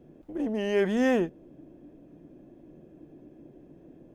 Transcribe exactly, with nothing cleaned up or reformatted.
ไม่มีอะพี่